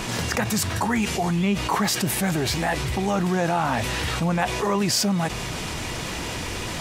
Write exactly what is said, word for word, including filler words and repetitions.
It's got this great ornate crest of feathers and that blood-red eye. And when that early sunlight